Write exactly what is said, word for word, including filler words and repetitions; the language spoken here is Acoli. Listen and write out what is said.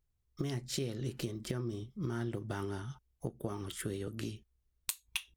me acel i kin jami ma lubanga okwong ocweyogi.